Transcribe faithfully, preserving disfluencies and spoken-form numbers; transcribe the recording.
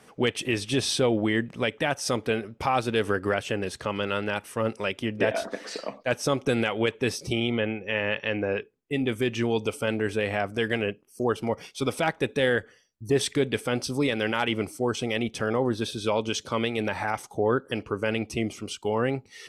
which is just so weird. Like that's something, positive regression is coming on that front. Like you're, that's, yeah, I think so. That's something that with this team and, and, and the individual defenders they have, they're going to force more. So the fact that they're this good defensively and they're not even forcing any turnovers, this is all just coming in the half court and preventing teams from scoring.